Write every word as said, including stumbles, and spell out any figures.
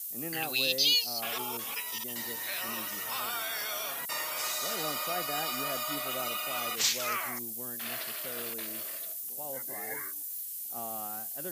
And in that Luigi? way, uh, it was, again, just an easy hide. Right alongside that, you had people that applied as well who weren't necessarily qualified. Uh, other